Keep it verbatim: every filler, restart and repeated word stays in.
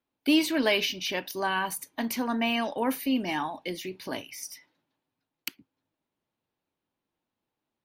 These relationships last until a male or female is replaced.